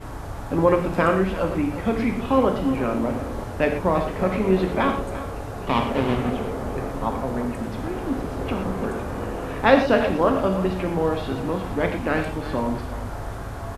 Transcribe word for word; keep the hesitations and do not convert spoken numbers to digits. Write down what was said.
and one of the founders of the country politan genre that crossed country music back pop arrangements. Pop arrangements. It's such a hard word. As such, one of Mister Morris's most recognizable songs